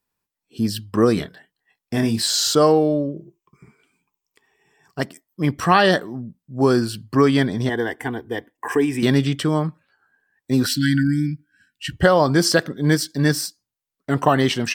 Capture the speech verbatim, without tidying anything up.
He's brilliant. And he's so, like, I mean, Pryor was brilliant and he had that kind of, that crazy energy to him. And he was slaying the room. Chappelle in this second, in this, in this incarnation of